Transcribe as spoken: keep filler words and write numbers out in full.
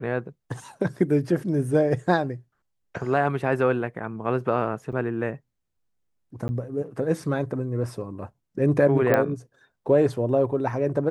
رياضة. كده تشوفني ازاي يعني؟ والله يا عم مش عايز اقول لك يا عم، خلاص بقى سيبها لله. طب طب اسمع انت مني بس والله. انت يا ابني قول يا عم. كويس، كويس والله وكل حاجه. انت